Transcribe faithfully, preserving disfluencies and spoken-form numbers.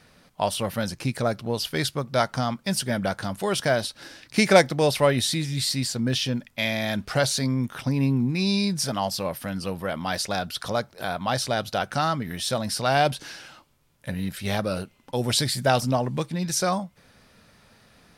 Also, our friends at Key Collectibles, Facebook.com, Instagram.com, Forestcast, Key Collectibles for all your C G C submission and pressing cleaning needs. And also our friends over at MySlabs Collect, uh, my slabs dot com if you're selling slabs. And if you have a over sixty thousand dollars book you need to sell,